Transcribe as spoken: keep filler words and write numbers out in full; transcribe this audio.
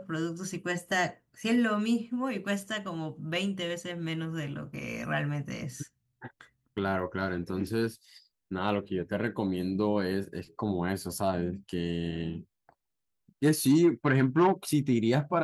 productos y cuesta, si es lo mismo y cuesta como veinte veces menos de lo que realmente es. Claro, claro. Entonces, nada, lo que yo te recomiendo es, es como eso, ¿sabes? Que, que sí, por ejemplo, si te irías para